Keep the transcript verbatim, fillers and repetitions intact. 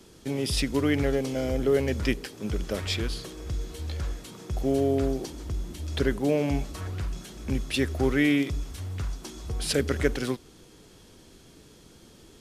Ни сигуруинеле на Лоенедит Underdacias, cu tregum ni piecuri sai perché